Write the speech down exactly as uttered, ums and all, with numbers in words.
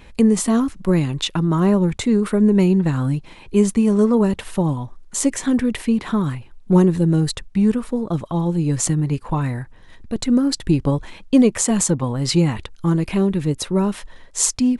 In the south branch, a mile or two from the main valley, is the Illilouette Fall, six hundred feet high, one of the most beautiful of all the Yosemite choir, but to most people inaccessible as yet on account of its rough, steep